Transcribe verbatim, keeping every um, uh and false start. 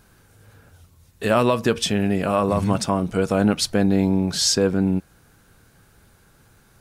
Yeah, I love the opportunity. I love mm-hmm. my time in Perth. I ended up spending seven